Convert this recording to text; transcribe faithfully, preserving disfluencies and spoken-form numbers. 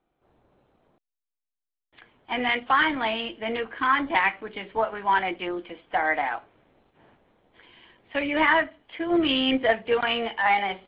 And then finally, the new contact, which is what we want to do to start out. So you have two means of doing an